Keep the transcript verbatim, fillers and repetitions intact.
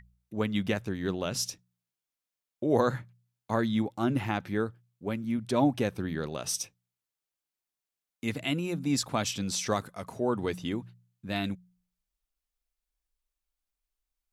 when you get through your list? Or are you unhappier when you don't get through your list? If any of these questions struck a chord with you, then